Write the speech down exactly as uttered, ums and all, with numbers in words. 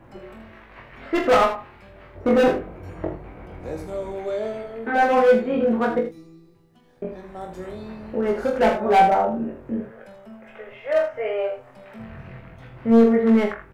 C'est pas. C'est bon. Ah non, j'ai dit, une droite. Ou les trucs là pour la barbe. Je te jure, c'est... C'est révolutionnaire.